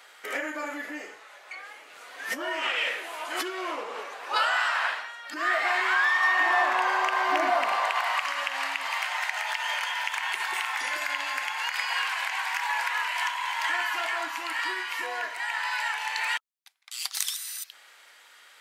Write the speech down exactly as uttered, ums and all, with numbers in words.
Everybody repeat. Three, two, one, get Get somebody some